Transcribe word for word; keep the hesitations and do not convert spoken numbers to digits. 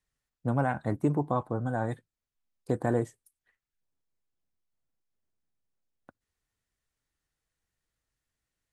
No me la, el tiempo para podérmela ver. ¿Qué tal es?